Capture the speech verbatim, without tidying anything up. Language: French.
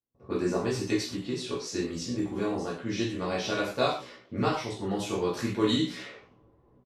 Votre des armées s'est expliqué sur ces missiles découverts dans un Q G du maréchal Haftar. Ils marchent en ce moment sur euh, Tripoli.